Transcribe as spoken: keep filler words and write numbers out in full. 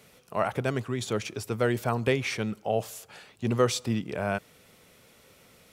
or academic research is the very foundation of university uh,